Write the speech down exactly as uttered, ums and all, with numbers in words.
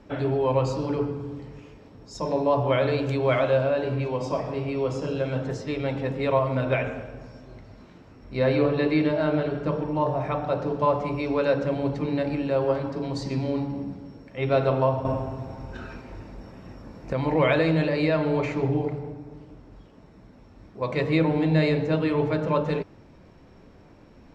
عبده ورسوله صلى الله عليه وعلى آله وصحبه وسلم تسليما كثيرا. أما بعد، يا أيها الذين آمنوا اتقوا الله حق تقاته ولا تموتن إلا وأنتم مسلمون. عباد الله، تمر علينا الأيام والشهور، وكثير منا ينتظر فترة